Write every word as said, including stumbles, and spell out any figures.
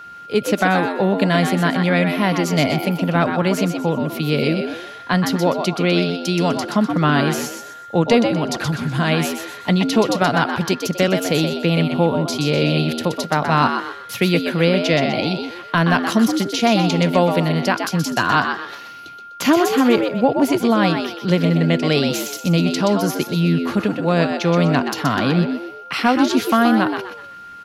It's, it's about, about organising that in your own head, isn't it? And thinking about what is important for you and to what degree do you want to compromise or don't you want to compromise. And you talked about that predictability being important to you. You've talked about that through your career journey and that constant change and evolving and adapting to that. Tell us, Harriet, what was it like living in the Middle East? You know, you told us that you couldn't work during that time. How did you find that